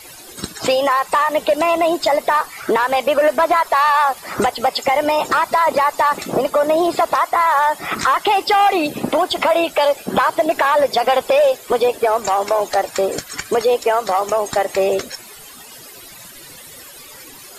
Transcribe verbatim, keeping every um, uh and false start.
सीना तान के मैं नहीं चलता, ना मैं बिगुल बजाता, बच बच कर मैं आता जाता, इनको नहीं सताता। आंखें चौड़ी पूंछ खड़ी कर दांत निकाल झगड़ते, मुझे क्यों भौं भौं करते, मुझे क्यों भौं भौं करते।